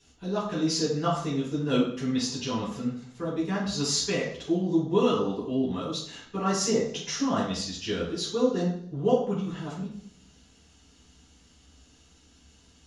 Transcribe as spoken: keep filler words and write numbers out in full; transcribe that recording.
I luckily said nothing of the note from Mister Jonathan, for I began to suspect all the world almost, but I said, to try, Missus Jervis, well then, what would you have me